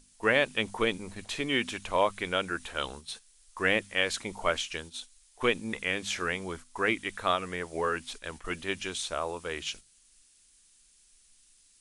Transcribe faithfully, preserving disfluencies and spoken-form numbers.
Grant and Quentin continued to talk in undertones, Grant asking questions, Quentin answering with great economy of words and prodigious salivation.